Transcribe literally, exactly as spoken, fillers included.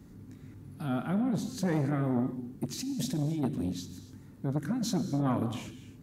Uh, I want to say how, it seems to me at least, that the concept of knowledge